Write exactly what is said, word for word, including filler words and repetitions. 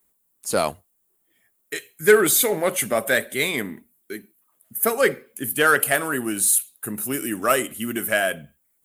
So it, there was so much about that game. It felt like if Derrick Henry was completely right, he would have had